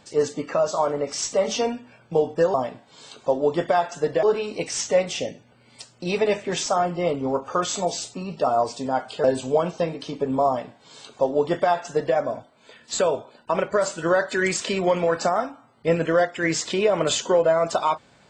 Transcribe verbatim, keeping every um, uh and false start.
is because on an extension mobility line, but we'll get back to the mobility extension. Even if you're signed in, your personal speed dials do not carry. That is one thing to keep in mind. But we'll get back to the demo. So I'm going to press the directories key one more time. In the directories key, I'm going to scroll down to op